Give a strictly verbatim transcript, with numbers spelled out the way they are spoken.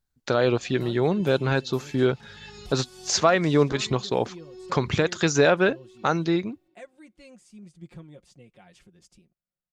drei oder vier Millionen werden halt so für, also zwei Millionen würde ich noch so auf komplett Reserve anlegen.